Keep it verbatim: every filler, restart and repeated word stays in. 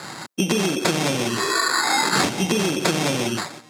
D A D A